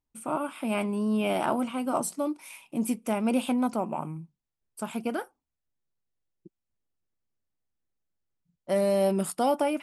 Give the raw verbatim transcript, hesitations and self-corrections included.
الفرح يعني اول حاجة اصلا انتي بتعملي حنة طبعا، صح كده؟ آه، مختارة طيب